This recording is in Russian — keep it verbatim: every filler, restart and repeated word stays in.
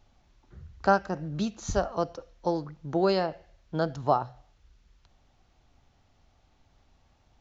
как отбиться от олдбоя на два